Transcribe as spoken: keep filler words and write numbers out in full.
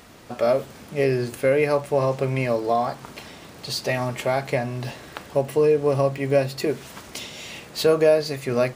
About. It is very helpful, helping me a lot to stay on track, and hopefully it will help you guys too. So guys, if you like